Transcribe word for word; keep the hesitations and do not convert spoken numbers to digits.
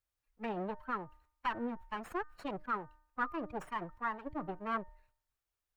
để nhập khẩu, tạm nhập tái xuất chuyển khẩu quá cảnh thủy sản qua lãnh thổ Việt Nam.